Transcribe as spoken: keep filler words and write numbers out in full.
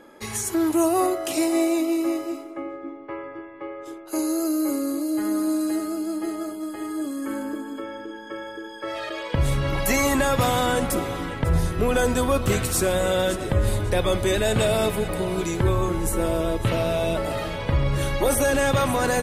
I'm broken. Dina bantu mulande wa picture tabampela love kuri wonsa pa.